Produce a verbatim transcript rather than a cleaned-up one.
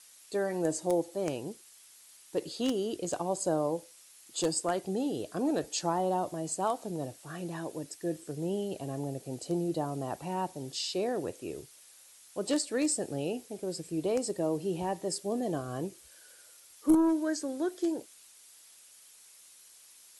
during this whole thing, but he is also just like me. I'm going to try it out myself. I'm going to find out what's good for me, and I'm going to continue down that path and share with you. Well, just recently, I think it was a few days ago, he had this woman on who was looking